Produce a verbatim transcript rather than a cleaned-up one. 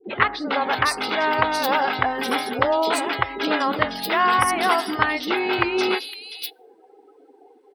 The actions of an actor, walking on the sky of my dreams.